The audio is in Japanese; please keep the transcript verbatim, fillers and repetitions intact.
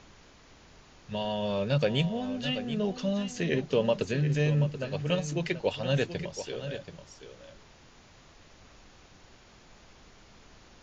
まあ、なんか日本人の感性とはまた全然、なんかフランス語結構離れてますよね。